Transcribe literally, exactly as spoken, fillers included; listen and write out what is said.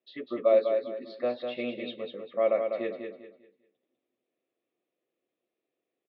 supervisor to discuss changes with her productivity.